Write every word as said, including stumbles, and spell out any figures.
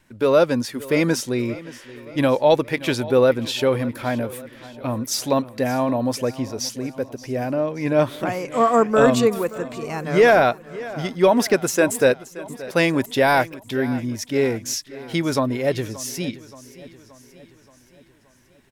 Bill Evans, who famously, you know, all the pictures of Bill Evans show him kind of um, slumped down, almost like he's asleep at the piano, you know? Right, or, or merging um, with the piano. Yeah, you, you almost get the sense that playing with Jack during these gigs, he was on the edge of his seat.